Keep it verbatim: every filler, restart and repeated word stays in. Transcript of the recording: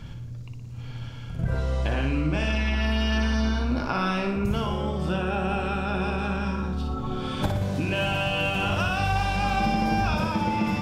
And man, I know that now.